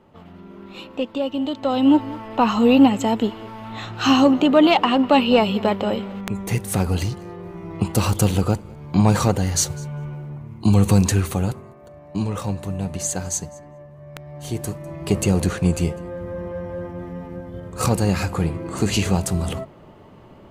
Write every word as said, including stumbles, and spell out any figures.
তেতিয়া কিন্তু তই মোক পাহৰি নাযাবি সাহস দিবলৈ আগবাঢ়ি আহিবা তই ধেত পাগলি তহঁতৰ লগত মই সদায় আছো মোৰ বন্ধুৰ ওপৰত মোৰ সম্পূৰ্ণ বিশ্বাস আছে সেইটো কেতিয়াও দুখ নিদিয়ে সদায় আশা কৰিম সুখী হোৱা তোমালোক